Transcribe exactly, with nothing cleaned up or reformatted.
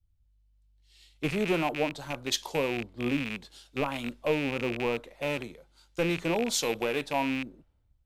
If you do not want to have this coiled lead lying over the work area, then you can also wear it on